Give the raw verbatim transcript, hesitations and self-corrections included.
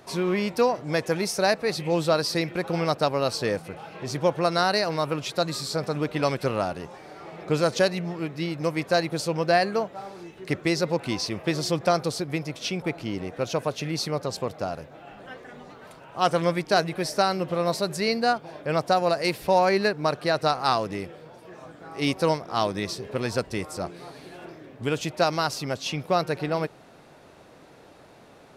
Su Ito mettere gli strap e si può usare sempre come una tavola da surf e si può planare a una velocità di sessantadue chilometri orari. Cosa c'è di, di novità di questo modello? Che pesa pochissimo, pesa soltanto venticinque chili, perciò facilissimo da trasportare. Altra novità di quest'anno per la nostra azienda è una tavola e-foil marchiata Audi, e-tron Audi per l'esattezza. Velocità massima cinquanta chilometri.